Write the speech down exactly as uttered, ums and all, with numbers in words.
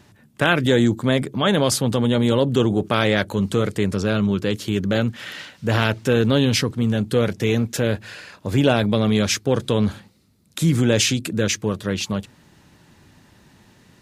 Tárgyaljuk meg, majdnem azt mondtam, hogy ami a labdarúgó pályákon történt az elmúlt egy hétben, de hát nagyon sok minden történt a világban, ami a sporton kívül esik, de a sportra is nagy.